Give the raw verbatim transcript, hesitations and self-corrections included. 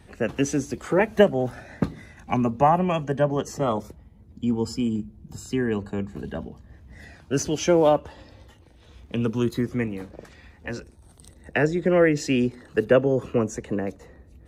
that this is the correct double. On the bottom of the double itself, you will see the serial code for the double. This will show up in the Bluetooth menu. As, as you can already see, the double wants to connect